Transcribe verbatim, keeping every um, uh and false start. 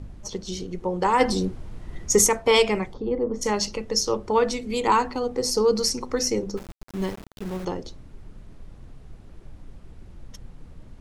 de, de bondade, você se apega naquilo e você acha que a pessoa pode virar aquela pessoa dos cinco por cento, né, de bondade.